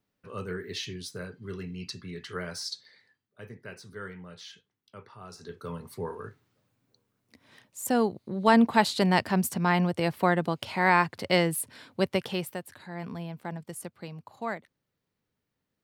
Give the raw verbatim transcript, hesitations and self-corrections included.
other issues that really need to be addressed. I think that's very much a positive going forward. So one question that comes to mind with the Affordable Care Act is with the case that's currently in front of the Supreme Court.